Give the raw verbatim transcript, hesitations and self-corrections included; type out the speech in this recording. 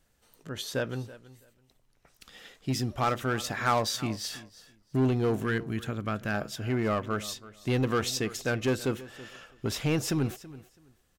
Verse seven. He's in Potiphar's house. He's ruling over it. We talked about that. So here we are, verse the end of verse six. Now Joseph was handsome and